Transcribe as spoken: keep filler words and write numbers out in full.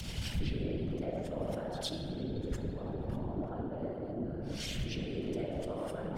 J'étais trop fatigué de voir prendre haleine. J'étais trop fatigué.